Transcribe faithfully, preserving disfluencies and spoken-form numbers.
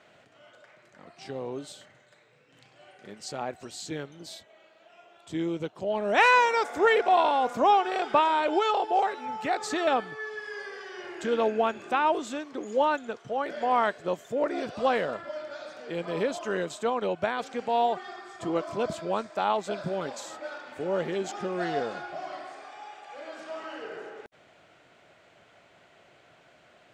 Now Chose inside for Sims to the corner, and a three ball thrown in by Will Morton gets him to the one thousand one point mark, the fortieth player in the history of Stonehill basketball to eclipse one thousand points for his career.